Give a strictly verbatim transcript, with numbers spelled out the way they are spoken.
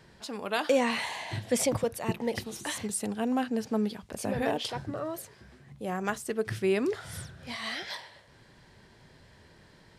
Oder? Ja, ein bisschen kurzatmig. Ich muss das ein bisschen ranmachen, dass man mich auch besser hört. Zieh mal meine Schlappen aus. Ja, mach's dir bequem. Ja.